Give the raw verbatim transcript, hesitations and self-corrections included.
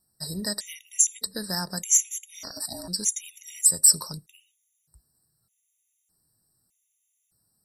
verhindert, dass Mitbewerber die Software auf ihrem System einsetzen konnten.